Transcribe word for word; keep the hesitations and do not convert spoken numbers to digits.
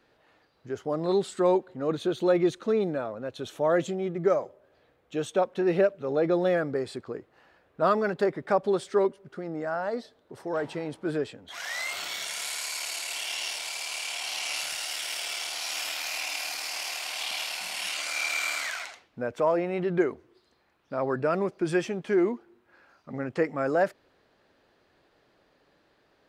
Just one little stroke. Notice this leg is clean now, and that's as far as you need to go. Just up to the hip, the leg of lamb basically. Now I'm going to take a couple of strokes between the eyes before I change positions. And that's all you need to do. Now we're done with position two. I'm going to take my left